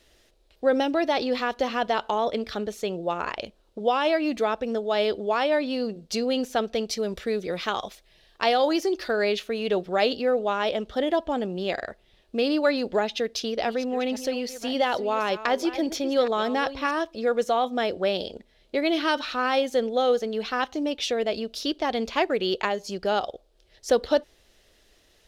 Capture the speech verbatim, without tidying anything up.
remember that you have to have that all-encompassing why. Why are you dropping the weight? Why are you doing something to improve your health? I always encourage for you to write your why and put it up on a mirror. Maybe where you brush your teeth every morning so you see that why. As you continue along that path, your resolve might wane. You're going to have highs and lows, and you have to make sure that you keep that integrity as you go. So put